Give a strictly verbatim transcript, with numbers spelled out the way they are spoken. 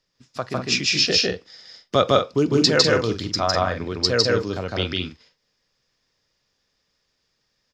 fucking, fucking shoot shit. shit. But but we're, we're terrible at keeping time. We're terrible at kind of being